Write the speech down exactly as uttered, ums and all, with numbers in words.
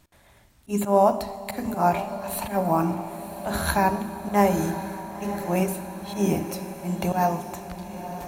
I ddod cyngor athrawon bychan neu digwydd hyd mynd i weld.